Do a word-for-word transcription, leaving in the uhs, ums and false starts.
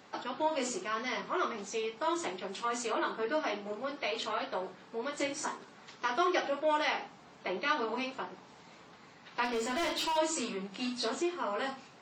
咗波嘅時間咧，可能平時當成場賽事，可能佢都係悶悶地坐喺度，冇乜精神。但當入咗波咧，突然間會好興奮。但其實咧，賽事完結咗之後咧，